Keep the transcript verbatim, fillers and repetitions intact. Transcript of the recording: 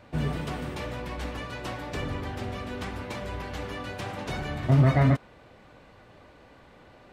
Rekan